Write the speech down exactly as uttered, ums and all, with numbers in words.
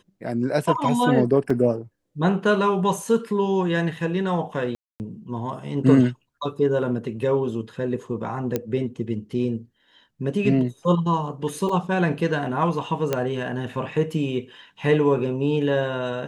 يعني للاسف اه تحس والله. الموضوع تجاره. ما انت لو بصيت له يعني خلينا واقعيين. ما هو انت ان امم. شاء الله كده لما تتجوز وتخلف ويبقى عندك بنت بنتين، ما تيجي امم. تبص لها تبص لها فعلا كده، انا عاوز احافظ عليها، انا فرحتي حلوة جميلة،